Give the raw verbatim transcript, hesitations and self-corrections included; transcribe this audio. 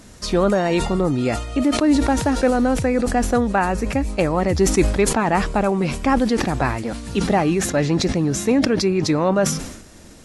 Funciona a economia e depois de passar pela nossa educação básica, é hora de se preparar para o mercado de trabalho. E para isso a gente tem o Centro de Idiomas